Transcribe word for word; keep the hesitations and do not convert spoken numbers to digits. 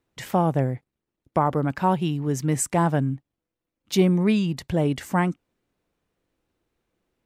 father. Barbara McCaughey was Miss Gavin. Jim Reid played Frank